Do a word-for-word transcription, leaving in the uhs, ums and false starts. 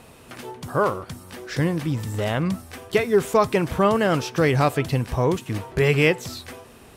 Her? Shouldn't it be them? Get your fucking pronouns straight, Huffington Post, you bigots!